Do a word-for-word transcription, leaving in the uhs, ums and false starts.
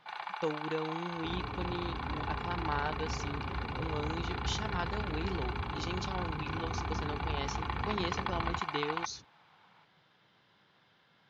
Toura, um ícone aclamado, assim, um anjo chamado Willow. E, gente, a Willow, se você não conhece, conheça, pelo amor de Deus.